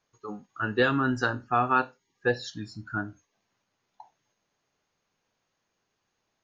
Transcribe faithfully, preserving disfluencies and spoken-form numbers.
an der man sein Fahrrad festschließen kann.